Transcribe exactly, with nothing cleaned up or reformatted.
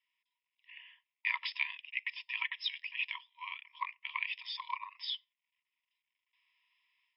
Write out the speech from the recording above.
Ergste liegt direkt südlich der Ruhr im Randbereich des Sauerlands.